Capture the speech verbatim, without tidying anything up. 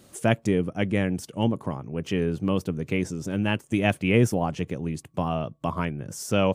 effective against Omicron, which is most of the cases. And that's the F D A's logic, at least, uh, behind this. So